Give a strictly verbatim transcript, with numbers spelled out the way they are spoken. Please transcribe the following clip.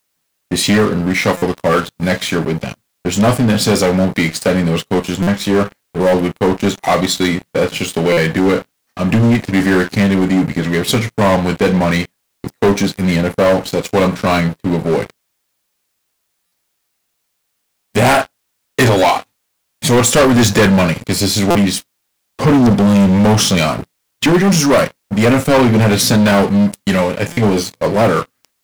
this year and reshuffle the cards next year with them. There's nothing that says I won't be extending those coaches next year. They're all good coaches. Obviously, that's just the way I do it. I'm doing it to be very candid with you because we have such a problem with dead money with coaches in the N F L, so that's what I'm trying to avoid. That is a lot. So let's start with this dead money, because this is what he's putting the blame mostly on. Jerry Jones is right. The N F L even had to send out, you know, I think it was a letter